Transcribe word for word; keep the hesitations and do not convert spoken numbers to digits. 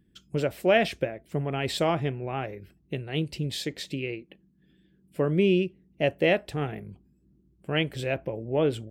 was a flashback from when I saw him live in nineteen sixty-eight. For me, at that time, Frank Zappa was